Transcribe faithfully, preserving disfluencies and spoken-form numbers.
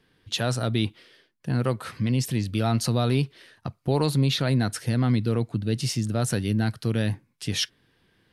čas, aby ten rok ministri zbilancovali a porozmýšľali nad schémami do roku dvetisícdvadsaťjeden, ktoré tiež